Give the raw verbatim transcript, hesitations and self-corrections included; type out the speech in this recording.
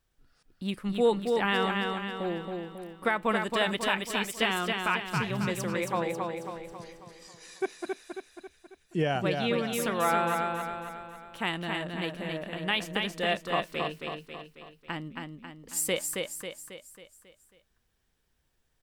You can you walk can down, down or, or grab one grab of the dermataxis down, down back to your misery hole. Yeah. Where yeah. you and Sarah can uh, make a, a nice bit of dirt coffee and, and, and sit, sit, sit, sit, sit, sit.